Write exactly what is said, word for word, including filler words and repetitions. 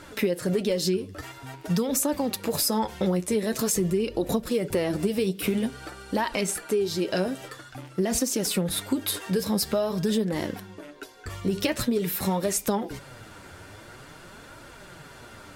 pu être dégagés, dont cinquante pour cent ont été rétrocédés aux propriétaires des véhicules, l'A S T G E, l'association Scout de transport de Genève. Les quatre mille francs restants